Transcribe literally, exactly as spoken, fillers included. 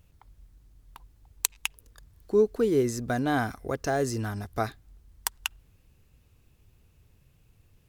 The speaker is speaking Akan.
Kooko yɛ edziban a wɔtaa dzi no anapa.